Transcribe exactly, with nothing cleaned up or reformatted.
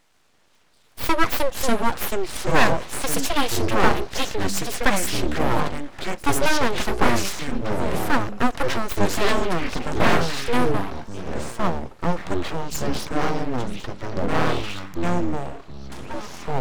So what's in well, the situation driving people is expressed in driving. There's no one for West. So, open houses lower to the right, no more. So, open houses lower to the right, no more.